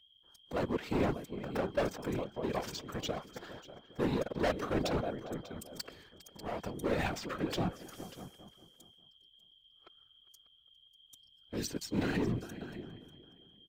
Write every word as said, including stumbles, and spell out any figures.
But I would hear that, that the, the office printer, the uh, lab printer, or the warehouse printer, is its name.